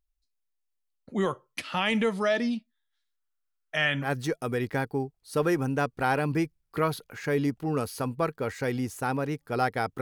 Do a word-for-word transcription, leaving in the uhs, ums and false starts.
we were kind of ready. And राज्य अमेरिकाको सबैभन्दा प्रारम्भिक क्रस शैलीपूर्ण सम्पर्क शैली सामरिक कलाका